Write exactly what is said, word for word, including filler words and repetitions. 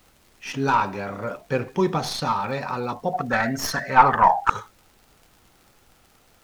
Schlager, per poi passare alla pop dance e al rock.